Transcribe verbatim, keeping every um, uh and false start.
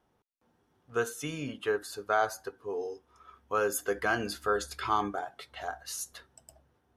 The Siege of Sevastopol was the gun's first combat test.